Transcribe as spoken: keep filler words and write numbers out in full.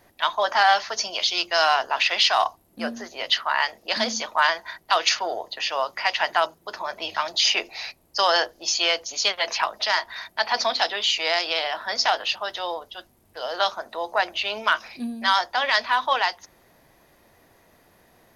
然后他父亲也是一个老水手，有自己的船，也很喜欢到处就说开船到不同的地方去做一些极限的挑战。那他从小就学，也很小的时候就就得了很多冠军嘛。嗯，那当然他后来